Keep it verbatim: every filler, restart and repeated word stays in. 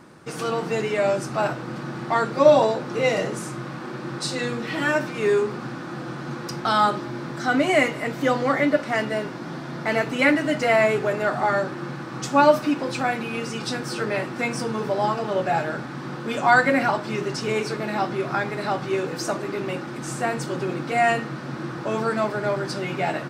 these little videos, but our goal is to have you um, come in and feel more independent, and at the end of the day, when there are twelve people trying to use each instrument, things will move along a little better. We are going to help you. The T As are going to help you. I'm going to help you. If something didn't make sense, we'll do it again, over and over and over until you get it.